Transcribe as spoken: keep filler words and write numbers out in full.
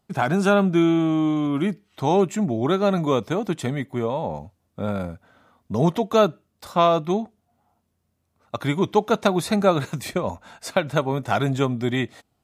다른 사람들이 더 좀 오래 가는 것 같아요. 더 재밌고요. 예. 너무 똑같아도 아, 그리고 똑같다고 생각을 해도요. 살다 보면 다른 점들이